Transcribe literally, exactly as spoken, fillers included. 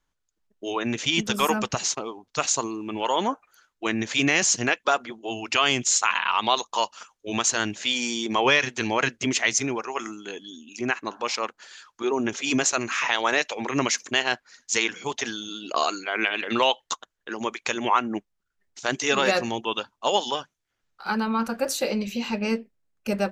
وان في تجارب بالظبط. بتحصل بتحصل من ورانا، وان في ناس هناك بقى بيبقوا جاينتس عمالقه، ومثلا في موارد، الموارد دي مش عايزين يوروها ل- لينا احنا البشر. بيقولوا ان في مثلا حيوانات عمرنا ما شفناها، زي الحوت ال- الع- العملاق اللي هم بيتكلموا عنه. فانت ايه رايك في بجد الموضوع ده؟ اه والله. انا ما اعتقدش ان في حاجات كده